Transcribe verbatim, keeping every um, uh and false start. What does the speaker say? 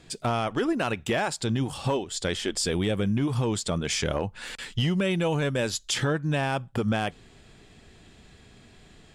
Uh, really not a guest, a new host, I should say. We have a new host on the show. You may know him as Turdnab the Mag.